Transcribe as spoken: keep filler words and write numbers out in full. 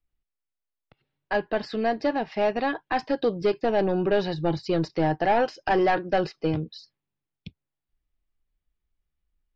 El personatge de Fedra ha estat objecte de nombroses versions teatrals al llarg dels temps.